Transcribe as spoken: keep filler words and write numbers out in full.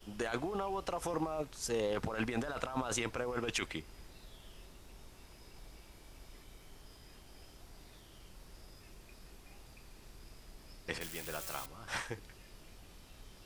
de alguna u otra forma, se, por el bien de la trama, siempre vuelve Chucky. Es el bien de la trama.